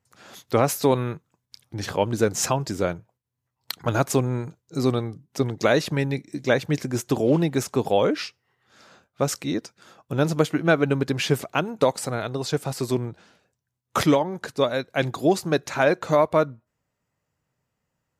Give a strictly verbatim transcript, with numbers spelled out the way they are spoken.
du hast so ein, nicht Raumdesign, Sounddesign. Man hat so ein, so ein, so ein gleichmäßig, gleichmäßiges, droniges Geräusch, was geht. Und dann zum Beispiel immer, wenn du mit dem Schiff andockst an ein anderes Schiff, hast du so einen Klonk, so einen großen Metallkörper,